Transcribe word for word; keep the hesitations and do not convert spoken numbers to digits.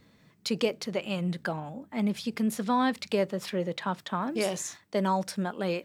to get to the end goal. And if you can survive together through the tough times, yes. then ultimately